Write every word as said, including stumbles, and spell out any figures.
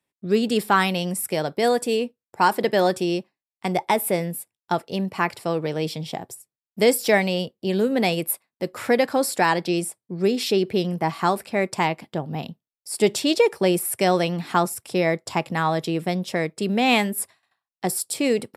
redefining scalability, profitability, and the essence of impactful relationships. This journey illuminates the critical strategies reshaping the healthcare tech domain. Strategically scaling healthcare technology venture demands astute